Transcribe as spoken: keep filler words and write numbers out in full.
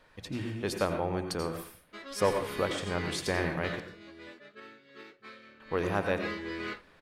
Mm-hmm. Just that moment of self-reflection and understanding, right? Where they have that